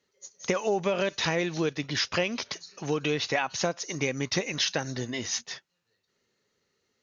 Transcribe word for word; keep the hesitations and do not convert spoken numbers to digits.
Der obere Teil wurde gesprengt, wodurch der Absatz in der Mitte entstanden ist.